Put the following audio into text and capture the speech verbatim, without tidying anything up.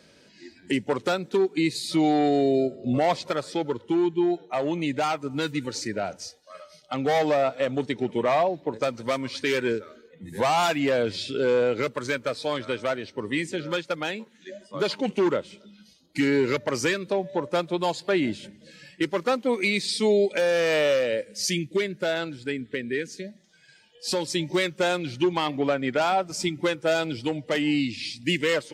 E, portanto, isso mostra, sobretudo, a unidade na diversidade. Angola é multicultural, portanto, vamos ter várias uh, representações das várias províncias, mas também das culturas que representam, portanto, o nosso país. E, portanto, isso é cinquenta anos da independência, são cinquenta anos de uma angolanidade, cinquenta anos de um país diverso.